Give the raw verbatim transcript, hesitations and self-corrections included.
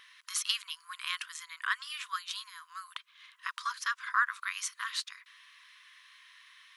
This evening, when Aunt was in an unusually genial mood, I plucked up Heart of Grace and asked her,